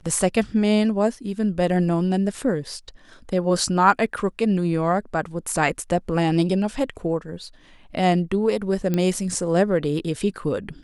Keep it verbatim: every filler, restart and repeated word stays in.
The second man was even better known than the first. There was not a crook in New York but would sidestep landing of headquarters, and do it with amazing celebrity if he could.